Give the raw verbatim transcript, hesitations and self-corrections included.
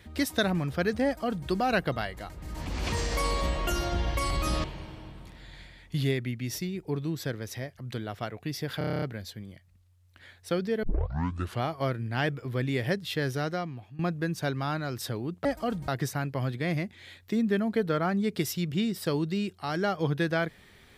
किस तरह मुनफरिद है और दोबारा कब आएगा? ये बीबीसी उर्दू सर्विस है। अब्दुल्ला फारूकी से खबरें सुनिए। सऊदी अरब दिफा और नायब वली अहद शहजादा मोहम्मद बिन सलमान अल सऊद और पाकिस्तान पहुंच गए हैं। तीन दिनों के दौरान ये किसी भी सऊदी आला ओहदेदार